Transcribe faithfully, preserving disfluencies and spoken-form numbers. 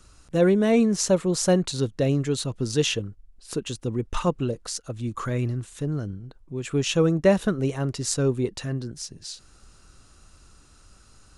There remain several centres of dangerous opposition, such as the republics of Ukraine and Finland, which were showing definitely anti-Soviet tendencies.